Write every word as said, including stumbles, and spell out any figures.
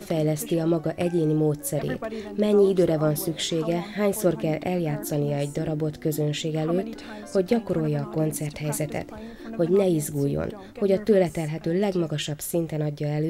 fejleszti a maga egyéni módszerét. Mennyi időre van szüksége, hányszor kell eljátszania egy darabot közönség előtt, hogy gyakorolja a koncerthelyzetet, hogy ne izguljon, hogy a tőle telhető legmagasabb szinten adja elő